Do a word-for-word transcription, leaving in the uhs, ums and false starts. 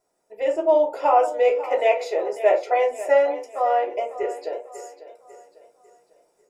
Visible cosmic connections that transcend time and distance.